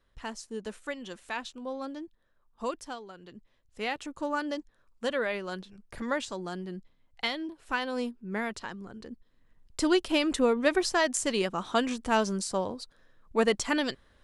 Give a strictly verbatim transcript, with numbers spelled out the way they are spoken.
pass through the fringe of fashionable London, hotel London, theatrical London, literary London, commercial London, and, finally, maritime London, till we came to a riverside city of a hundred thousand souls, where the tenement